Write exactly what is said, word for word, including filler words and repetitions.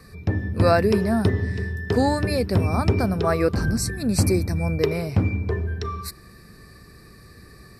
悪いな。こう見えてもあんたの舞を楽しみにしていたもんでね。